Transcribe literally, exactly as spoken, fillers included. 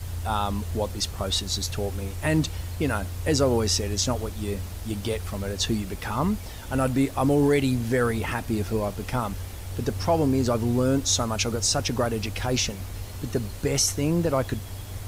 um, what this process has taught me. And, you know, as I've always said, it's not what you, you get from it, it's who you become. And I'd be, I'm already very happy of who I've become. But the problem is I've learned so much, I've got such a great education. But the best thing that I could